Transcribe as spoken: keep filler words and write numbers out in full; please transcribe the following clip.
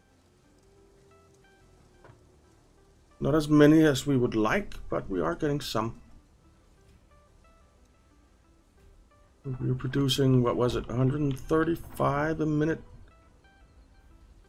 Not as many as we would like, but we are getting some. We were producing, what was it, one hundred thirty-five a minute